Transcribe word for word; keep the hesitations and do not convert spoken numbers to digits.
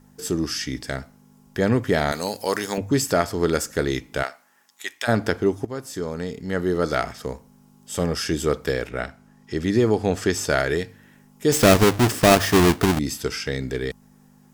verso l'uscita. Piano piano ho riconquistato quella scaletta che tanta preoccupazione mi aveva dato. Sono sceso a terra e vi devo confessare che è stato più facile del previsto scendere.